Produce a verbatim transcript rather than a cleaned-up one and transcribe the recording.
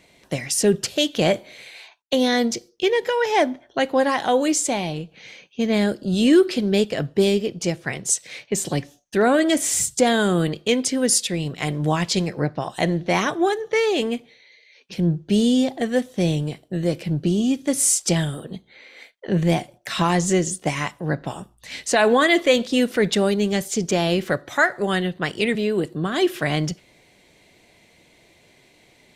there. So take it and, you know, go ahead. Like what I always say, you know, you can make a big difference. It's like throwing a stone into a stream and watching it ripple. And that one thing can be the thing that can be the stone that causes that ripple. So I want to thank you for joining us today for part one of my interview with my friend,